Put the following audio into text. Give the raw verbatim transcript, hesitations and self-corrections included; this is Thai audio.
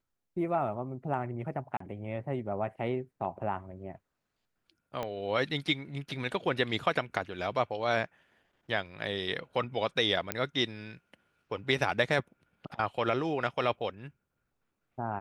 พี่ว่าแบบว่ามันพลังจะมีข้อจำกัดอย่างเงี้ยถ้าแบบว่าใช้ต่อพลังอะไรเงี้ยโอ้ยจริงๆจริงๆมันก็ควรจะมีข้อจำกัดอยู่แล้วป่ะเพราะว่าอย่างไอ้คนปกติอ่ะมันก็กินผลปีศาจได้แค่อ่าคนละลูกนะคนละผลใช่